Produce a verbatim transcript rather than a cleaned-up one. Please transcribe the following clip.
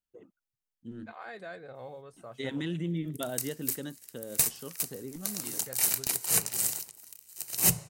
لا، امم عادي عادي، هو بس هي عشان ميل دي مين بقى؟ ديت اللي كانت في في الشرطة تقريبا دي اللي ولا؟ كانت في الجزء الثاني.